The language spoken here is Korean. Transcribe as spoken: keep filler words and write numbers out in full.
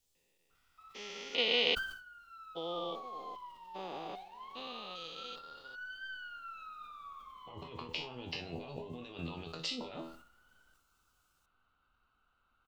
아, 그냥 그렇게 하면 되는 거야? 오븐에만 넣으면 끝인 거야?